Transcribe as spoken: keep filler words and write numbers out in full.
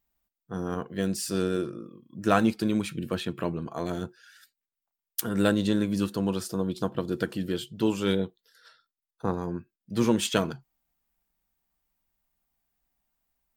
Więc dla nich to nie musi być właśnie problem, ale dla niedzielnych widzów to może stanowić naprawdę taki, wiesz, duży, um, dużą ścianę.